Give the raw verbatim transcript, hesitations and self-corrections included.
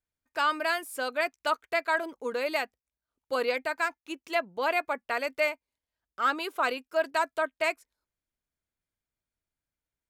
कामरान सगळे तकटे काडून उडयल्यात. पर्यटकांक कितले बरे पडटाले ते. आमी फारीक करतात तो टॅक्स